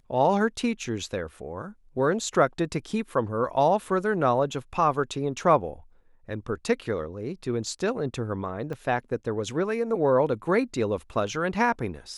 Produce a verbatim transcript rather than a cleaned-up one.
All her teachers, therefore, were instructed to keep from her all further knowledge of poverty and trouble, and particularly to instill into her mind the fact that there was really in the world a great deal of pleasure and happiness.